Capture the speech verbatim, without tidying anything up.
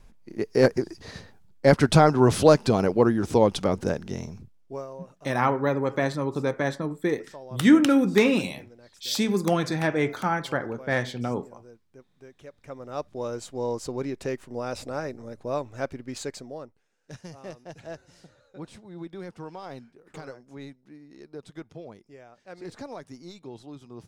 after time to reflect on it, what are your thoughts about that game? Well, um, and I would rather wear Fashion Nova because that Fashion Nova fit. You knew then she was going to have a contract with Fashion Nova. You know, that, that, that kept coming up was, well, so what do you take from last night? And I'm like, well, I'm happy to be six and one. Um, Which we, we do have to remind, kind of, we. That's a good point. Yeah, I mean, it's kind of like the Eagles losing to the